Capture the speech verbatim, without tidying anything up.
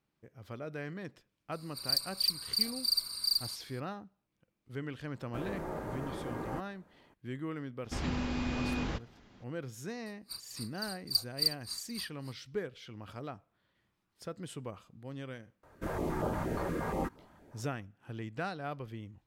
אבל עד האמת, עד מתי? עד שהתחילו הספירה ומלחמת עמלק וניסיונות המים, והגיעו למדבר סיני. אומר, זה, סיני, זה היה השיא של המשבר, של מחלה. קצת מסובך, בואו נראה. זין, הלידה לאבא ואמא.